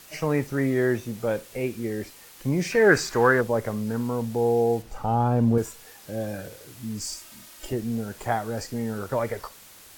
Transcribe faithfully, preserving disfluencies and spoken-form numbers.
Only three years, but eight years. Can you share a story of like a memorable time with uh, these kitten or cat rescuing, or like a